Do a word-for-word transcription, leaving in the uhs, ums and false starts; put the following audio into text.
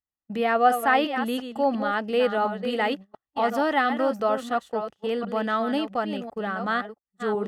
व्यावसायिक लिगको मागले रग्बीलाई अझ राम्रो दर्शकको खेल बनाउनै पर्ने कुरामा जोड